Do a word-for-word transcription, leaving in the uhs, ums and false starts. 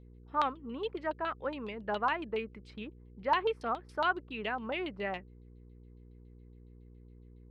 हम नीक जकाँ ओहिमे दवाई दैत छी जाहिसँ सब कीड़ा मरि जाय।